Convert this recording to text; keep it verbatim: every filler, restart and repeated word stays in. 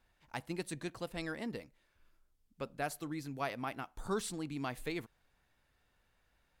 I think it's a good cliffhanger ending. But that's the reason why it might not personally be my favorite.